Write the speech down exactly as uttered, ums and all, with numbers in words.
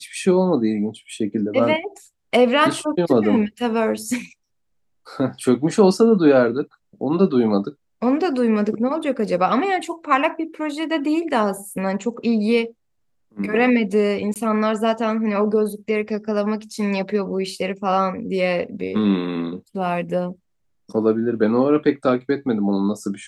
hiçbir şey olmadı ilginç bir şekilde. Ben Evet. Evren hiç çöktü mü duymadım. Metaverse? Çökmüş olsa da duyardık. Onu da duymadık. Onu da duymadık. Ne olacak acaba? Ama yani çok parlak bir projede değildi aslında. Yani çok ilgi Hmm. göremedi. İnsanlar zaten hani o gözlükleri kakalamak için yapıyor bu işleri falan diye bir Hmm. vardı. Olabilir. Ben o ara pek takip etmedim onun nasıl bir